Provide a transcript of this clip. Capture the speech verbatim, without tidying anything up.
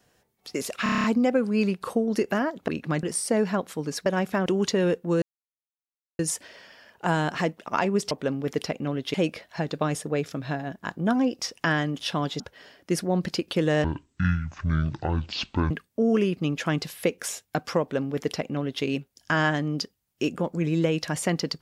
It's, I'd never really called it that, but it's so helpful. This when I found daughter was uh, had I was problem with the technology. Take her device away from her at night and charge it. This one particular evening, I'd spent all evening trying to fix a problem with the technology, and it got really late. I sent her to